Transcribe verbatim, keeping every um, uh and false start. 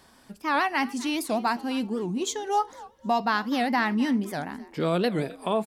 طبعا نتیجه صحبت‌های گروهیشون رو با بقیه رو در میون میذارن. جالبه.